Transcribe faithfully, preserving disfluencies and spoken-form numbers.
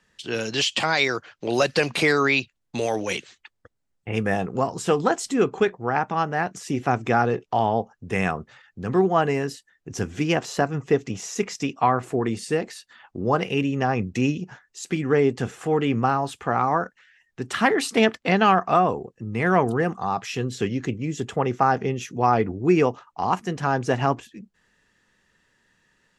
uh, this tire will let them carry more weight. Amen. Well, so let's do a quick wrap on that, see if I've got it all down. Number one is it's a V F seven fifty sixty R forty-six, one eighty-nine D, speed rated to forty miles per hour. The tire stamped N R O, narrow rim option, so you could use a twenty-five inch wide wheel. Oftentimes that helps